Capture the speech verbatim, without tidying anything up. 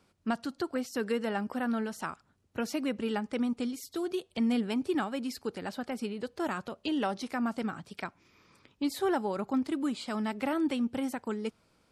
Ma tutto questo Gödel ancora non lo sa. Prosegue brillantemente gli studi e nel ventinove discute la sua tesi di dottorato in logica matematica. Il suo lavoro contribuisce a una grande impresa collettiva